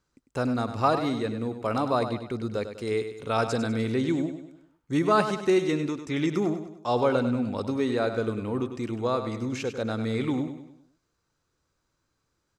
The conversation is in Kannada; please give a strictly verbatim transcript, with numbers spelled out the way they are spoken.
ತನ್ನ ಭಾರ್ಯೆಯನ್ನು ಪಣವಾಗಿಟ್ಟುದುದಕ್ಕೆ ರಾಜನ ಮೇಲೆಯೂ ವಿವಾಹಿತೆ ಎಂದು ತಿಳಿದೂ ಅವಳನ್ನು ಮದುವೆಯಾಗಲು ನೋಡುತ್ತಿರುವ ವಿದೂಷಕನ ಮೇಲೂ